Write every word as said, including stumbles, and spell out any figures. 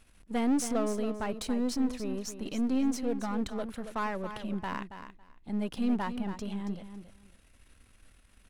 Then, slowly, by twos and threes, the Indians who had gone to look for firewood came back, and they came back empty-handed.